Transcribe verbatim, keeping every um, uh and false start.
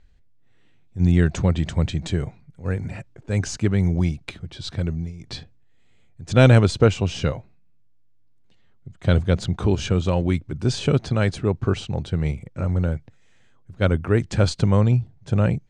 in the year twenty twenty-two. We're in Thanksgiving week, which is kind of neat. And tonight I have a special show. We've kind of got some cool shows all week, but this show tonight's real personal to me. And I'm going to, we've got a great testimony tonight.